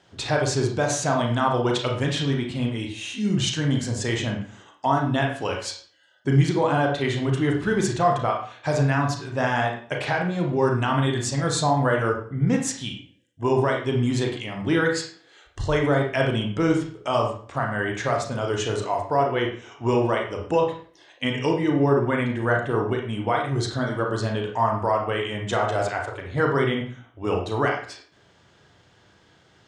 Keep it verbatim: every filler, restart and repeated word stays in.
Tevis's best-selling novel, which eventually became a huge streaming sensation on Netflix. The musical adaptation, which we have previously talked about, has announced that Academy Award-nominated singer-songwriter Mitski will write the music and lyrics. Playwright Ebony Booth of Primary Trust and other shows off-Broadway will write the book. And Obie Award-winning director Whitney White, who is currently represented on Broadway in Jaja's African Hair Braiding, will direct.